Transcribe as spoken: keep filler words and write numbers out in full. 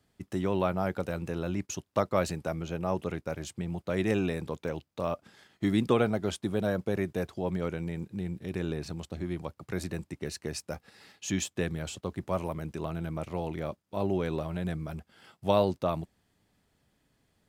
sitten jollain aikajänteellä lipsut takaisin tämmöiseen autoritarismiin, mutta edelleen toteuttaa hyvin todennäköisesti Venäjän perinteet huomioiden, niin, niin edelleen semmoista hyvin vaikka presidenttikeskeistä systeemiä, jossa toki parlamentilla on enemmän roolia, alueilla on enemmän valtaa, mutta